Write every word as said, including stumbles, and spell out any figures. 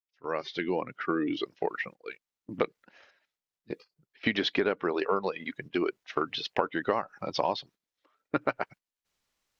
for us to go on a cruise, unfortunately. But if you just get up really early, you can do it for just park your car. That's awesome.